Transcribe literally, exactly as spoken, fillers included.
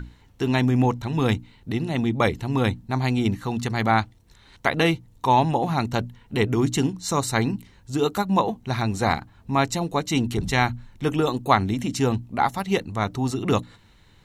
từ ngày mười một tháng mười đến ngày mười bảy tháng mười năm hai nghìn không trăm hai mươi ba. Tại đây có mẫu hàng thật để đối chứng so sánh giữa các mẫu là hàng giả mà trong quá trình kiểm tra, lực lượng quản lý thị trường đã phát hiện và thu giữ được.